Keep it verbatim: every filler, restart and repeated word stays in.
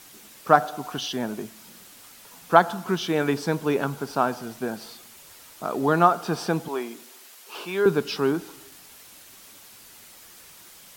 Practical Christianity. Practical Christianity simply emphasizes this. Uh, we're not to simply hear the truth